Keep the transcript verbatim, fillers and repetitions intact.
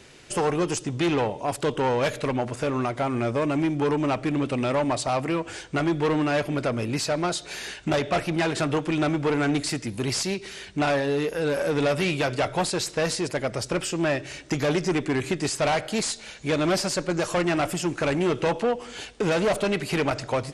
Στο χωριό του στην Πύλο αυτό το έκτρωμα που θέλουν να κάνουν εδώ, να μην μπορούμε να πίνουμε το νερό μας αύριο, να μην μπορούμε να έχουμε τα μελίσια μας, να υπάρχει μια Αλεξανδρούπολη να μην μπορεί να ανοίξει τη βρύση, να, δηλαδή για διακόσιες θέσεις να καταστρέψουμε την καλύτερη περιοχή της Θράκης για να μέσα σε πέντε χρόνια να αφήσουν κρανίο τόπο. Δηλαδή αυτό είναι επιχειρηματικότητα.